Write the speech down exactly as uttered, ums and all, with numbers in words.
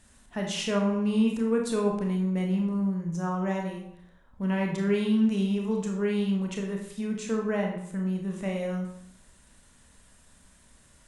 had shown me through its opening many moons already, when I dreamed the evil dream which of the future rent for me the veil.